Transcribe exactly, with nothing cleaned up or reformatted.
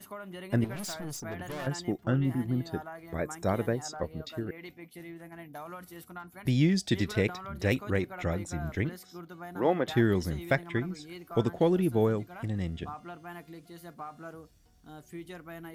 and the last of advice will only be limited by its database of material. Be used to detect date-rape drugs in drinks, raw materials in factories, or the quality of oil in an engine.